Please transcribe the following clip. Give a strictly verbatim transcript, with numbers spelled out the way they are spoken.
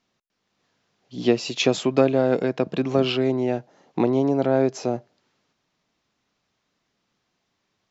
Я сейчас удаляю это предложение, мне не нравится.